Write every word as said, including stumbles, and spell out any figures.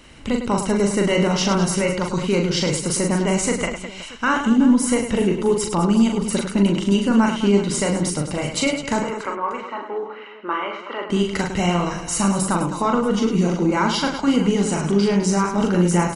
Pretpostavlja se da je došao na svet oko hiljadu šesto sedamdesete. a ime mu se prvi put spominje u crkvenim knjigama hiljadu sedamsto treće. kada je promovisan u Maestra di Capella, samostalnog horovođu i orguljaša koji je bio zadužen za organizaciju